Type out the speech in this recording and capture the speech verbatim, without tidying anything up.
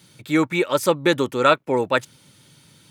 येवपी असभ्य दोतोराक पळोवपाचें